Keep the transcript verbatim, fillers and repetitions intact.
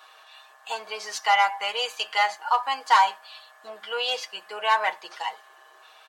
Entre sus características, OpenType incluye escritura vertical.